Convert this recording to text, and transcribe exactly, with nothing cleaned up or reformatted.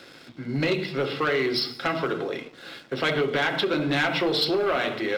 make the phrase comfortably. If I go back to the natural slur idea,